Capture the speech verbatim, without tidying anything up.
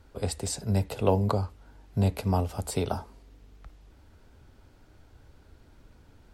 estis nek longa, nek malfacila.